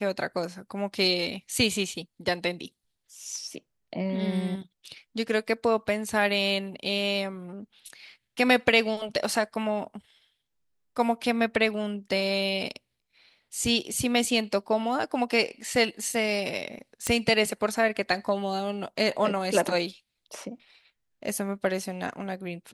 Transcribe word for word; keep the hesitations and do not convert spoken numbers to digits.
¿Qué otra cosa? Como que, sí, sí, sí, ya entendí. Sí. Eh, Mm, yo creo que puedo pensar en em, que me pregunte, o sea, como, como que me pregunte si, si me siento cómoda, como que se, se, se interese por saber qué tan cómoda o no, eh, o eh, no claro, estoy. sí. Eso me parece una, una green